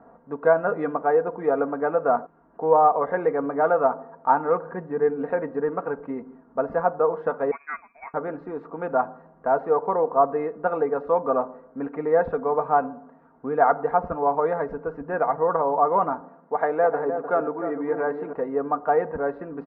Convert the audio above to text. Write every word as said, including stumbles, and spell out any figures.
dukaano iyo maqaayado ku yaala magaalada kuwa oo xilliga magaalada aan rog ka jirin la xiri jiray maqribkii balse hadda u shaqeeya habeen si isku mid ah taasi oo kor u qaaday dakhliga soo gala milkiilayaasha goobahan wiila Cabdi Xasan waa hooyo haysata sideed caruur ah oo agoona waxay leedahay dukaan lagu iibiyo raashinka iyo maqaayad raashin